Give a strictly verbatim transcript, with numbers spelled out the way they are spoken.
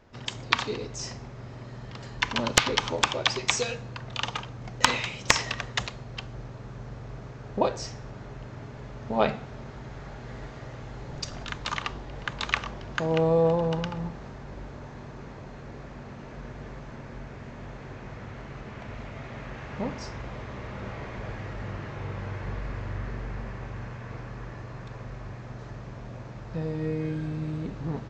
Eight. One, two, three, four, five, six, seven, eight. What? Why? Oh. What? They.